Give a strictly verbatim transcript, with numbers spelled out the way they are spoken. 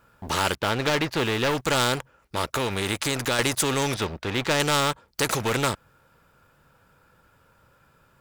भारतांत गाडी चलयल्या उपरांत म्हाका अमेरिकेंत गाडी चलोवंक जमतली काय ना तें खबर ना.